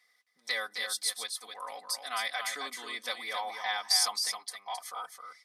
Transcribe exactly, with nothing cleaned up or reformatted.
their gifts with the world. And I, I truly believe that we all have something to offer.